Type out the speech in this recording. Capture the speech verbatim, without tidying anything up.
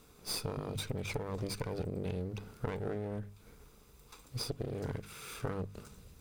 So I'm just going to make sure all these guys are named right over here. This will be right front.